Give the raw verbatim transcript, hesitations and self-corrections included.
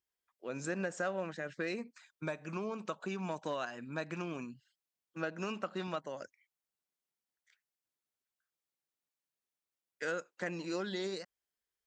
ونزلنا سوا ومش عارف إيه، مجنون تقييم مطاعم، مجنون، مجنون تقييم مطاعم. آآ كان يقول لي إيه